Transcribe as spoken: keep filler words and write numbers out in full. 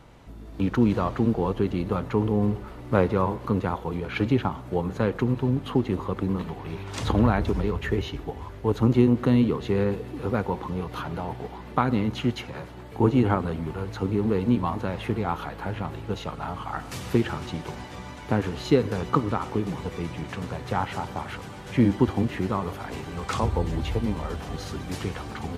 你注意到中国最近一段中东外交更加活跃，实际上我们在中东促进和平的努力从来就没有缺席过。我曾经跟有些外国朋友谈到过，八年之前，国际上的舆论曾经为溺亡在叙利亚海滩上的一个小男孩非常激动，但是现在更大规模的悲剧正在加沙发生。据不同渠道的反映，有超过五千名儿童死于这场冲突。